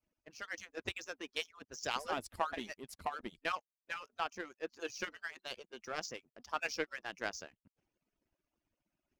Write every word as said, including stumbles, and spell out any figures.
And sugar too. The thing is that they get you with the salad. It's not, it's carby. It, it's carby. No, no, not true. It's the sugar in the in the dressing. A ton of sugar in that dressing.